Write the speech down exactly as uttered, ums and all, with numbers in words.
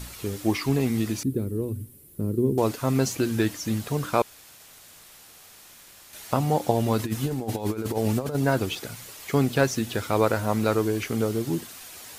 که قشون انگلیسی در راه. مردم والت هم مثل لگزینگتون خبر اما آمادگی مقابله با اونا رو نداشتن، چون کسی که خبر حمله رو بهشون داده بود